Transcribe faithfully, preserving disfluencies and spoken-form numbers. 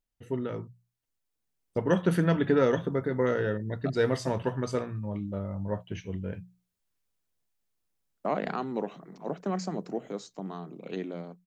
فل قوي. طب رحت فين قبل كده؟ رحت بقى كده بقى يعني اماكن زي مرسى مطروح مثلا، ولا ما رحتش ولا ايه؟ اه يا عم، روح رحت مرسى مطروح يا اسطى مع العيلة.